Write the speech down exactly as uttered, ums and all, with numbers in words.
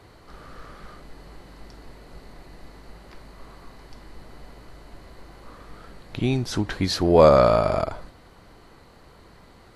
Gehen zu Tresor.